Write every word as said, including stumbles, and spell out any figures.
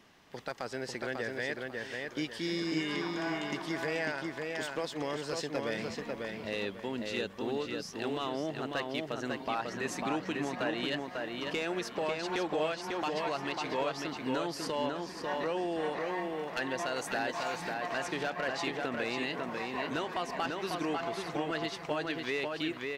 por estar fazendo esse, grande, fazendo evento, esse grande evento e que, e que venha, que venha os próximos anos assim também. Assim também. É, bom dia é, a todos, dia todos. É uma honra é uma estar aqui fazendo aqui, parte fazendo desse grupo de montaria, grupo de montaria, que é um esporte que, é um que eu gosto, que eu particularmente gosto, gosto não só, não só pro, pro aniversário da cidade, cidade, mas que eu já pratico, já também, pratico né? também, né? Não faço parte não dos, grupos, parte dos grupos, como a gente pode, pode ver aqui. Ver